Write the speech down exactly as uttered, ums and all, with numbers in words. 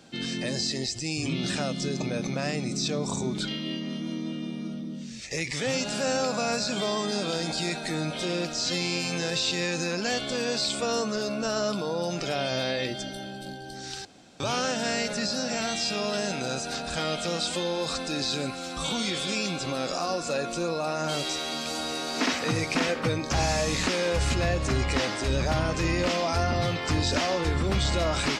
En sindsdien gaat het met mij niet zo goed. Ik weet wel waar ze wonen, want je kunt het zien als je de letters van hun naam omdraait. Waarheid is een raadsel en het gaat als volgt. Is een goede vriend, maar altijd te laat. Ik heb een eigen flat, ik heb de radio aan. Het is alweer woensdag, ik